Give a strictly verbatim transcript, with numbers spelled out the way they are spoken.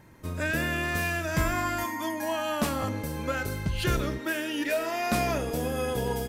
And I'm the one that should have been yours.